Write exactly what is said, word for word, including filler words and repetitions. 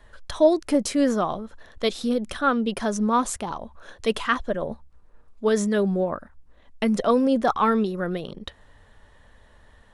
told Kutuzov that he had come because Moscow, the capital, was no more, and only the army remained.